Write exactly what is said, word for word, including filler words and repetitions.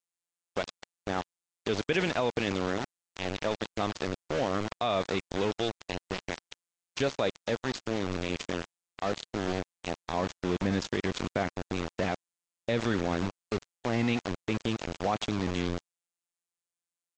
Now, there's a bit of an elephant in the room, and the elephant comes in the form of a global pandemic. Just like every school in the nation, our school and our school administrators and faculty and staff, everyone is planning and thinking and watching the news